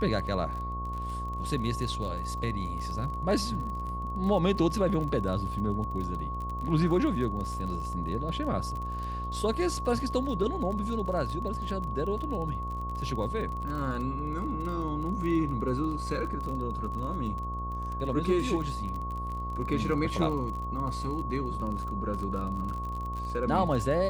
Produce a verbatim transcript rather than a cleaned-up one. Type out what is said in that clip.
pegar aquela... Você mesmo ter sua experiência, sabe? Mas um momento ou outro você vai ver um pedaço do filme, alguma coisa ali. Inclusive hoje eu vi algumas cenas assim dele, eu achei massa. Só que eles parece que estão mudando o nome, viu? No Brasil parece que já deram outro nome. Você chegou a ver? Ah, não, não, não vi. No Brasil, sério que eles estão dando outro nome? Pelo menos eu vi hoje, sim. Porque hum, geralmente eu... Nossa, eu odeio os nomes que o Brasil dá, mano. Sinceramente. Não, mas é,